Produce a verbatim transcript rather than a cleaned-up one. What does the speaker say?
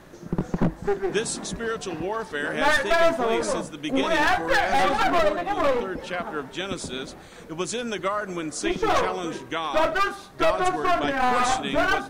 This spiritual warfare has taken place since the beginning, for as recorded in the third chapter of Genesis, it was in the garden when Satan challenged God, God's word, by questioning what